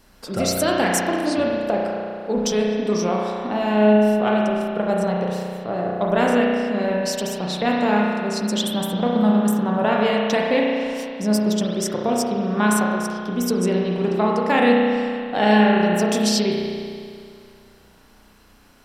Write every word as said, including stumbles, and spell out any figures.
Tak. Wiesz co, tak, sport w ogóle tak uczy dużo, e, ale to wprowadza najpierw e, obrazek e, Mistrzostwa Świata w dwa tysiące szesnastym roku, Nowe Mesto na Morawie, Czechy, w związku z czym blisko Polski, masa polskich kibiców, z Jeleniej Góry dwa autokary, e, więc oczywiście